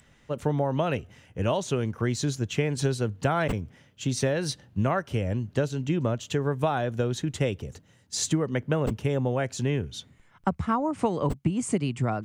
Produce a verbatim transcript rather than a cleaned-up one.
for more money. It also increases the chances of dying. She says Narcan doesn't do much to revive those who take it. Stuart McMillan, K M O X News. A powerful obesity drug